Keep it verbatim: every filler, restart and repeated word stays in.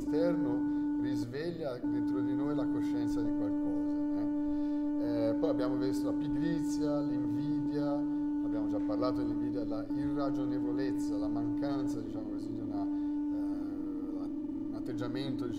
esterno risveglia dentro di noi la coscienza di qualcosa. Eh? Eh, poi abbiamo visto la pigrizia, l'invidia, abbiamo già parlato dell'invidia, la irragionevolezza, la mancanza, diciamo così, di una, eh, un atteggiamento, diciamo,